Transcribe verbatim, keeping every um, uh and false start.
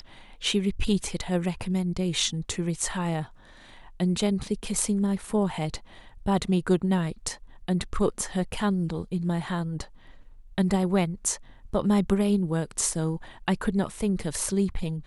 She repeated her recommendation to retire, and gently kissing my forehead, bade me good night, and put her candle in my hand. And I went, but my brain worked so I could not think of sleeping.